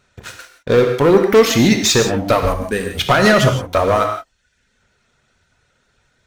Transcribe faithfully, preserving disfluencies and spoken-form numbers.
eh, productos y se montaba en España o se montaba